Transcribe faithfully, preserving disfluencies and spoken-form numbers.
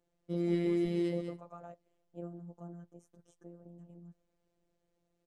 ことからいろんな他のアーティストを聴くようになります。